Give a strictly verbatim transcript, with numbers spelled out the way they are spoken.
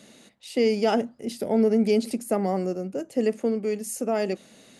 Şey ya işte onların gençlik zamanlarında telefonu böyle sırayla